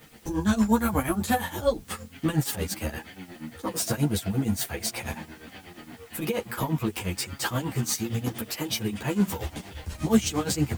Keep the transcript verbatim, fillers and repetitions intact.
No one around to help. Men's face care. It's not the same as women's face care. Forget complicated, time-consuming and potentially painful. Moisturising can